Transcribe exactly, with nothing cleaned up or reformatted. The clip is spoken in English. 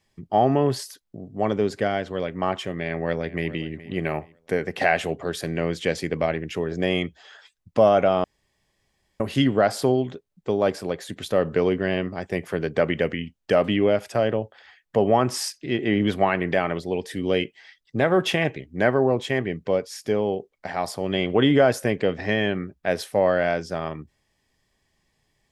almost one of those guys where like Macho Man, where like maybe, you know, the, the casual person knows Jesse the Body Venture's name, but um, you know, he wrestled the likes of like superstar Billy Graham, I think, for the W W F title. But once it, it, he was winding down, it was a little too late. Never champion, never world champion, but still a household name. What do you guys think of him as far as um,